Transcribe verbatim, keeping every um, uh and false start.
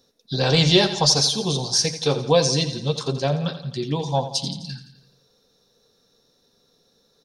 La rivière prend sa source dans un secteur boisé de Notre-Dame-des-Laurentides.